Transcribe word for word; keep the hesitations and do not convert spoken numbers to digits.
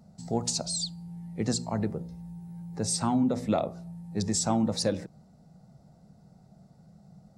supports us. It is audible. The sound of love is the sound of self.